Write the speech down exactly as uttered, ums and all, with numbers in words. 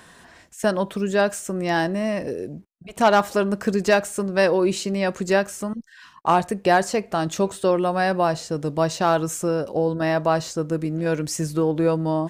Sen oturacaksın yani e, bir taraflarını kıracaksın ve o işini yapacaksın. Artık gerçekten çok zorlamaya başladı. Baş ağrısı olmaya başladı. Bilmiyorum sizde oluyor mu?